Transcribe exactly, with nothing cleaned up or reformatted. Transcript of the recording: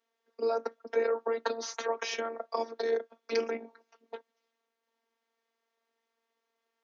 The reconstruction of the building.